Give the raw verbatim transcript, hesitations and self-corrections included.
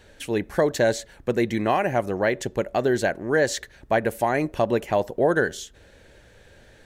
protest, but they do not have the right to put others at risk by defying public health orders.